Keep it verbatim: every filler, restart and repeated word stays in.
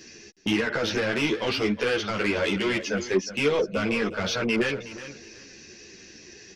Irakasleari oso interesgarria iruditzen zaizkio Daniel Cassanyren